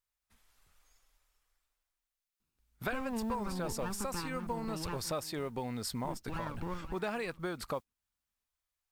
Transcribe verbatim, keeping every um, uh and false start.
Värvet sponsras av SAS Eurobonus och SAS Eurobonus Mastercard. Och det här är ett budskap